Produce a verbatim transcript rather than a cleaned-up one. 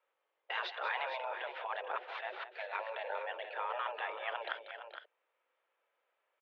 Erst eine Minute vor dem Abpfiff gelang den Amerikanern der Ehrentritt.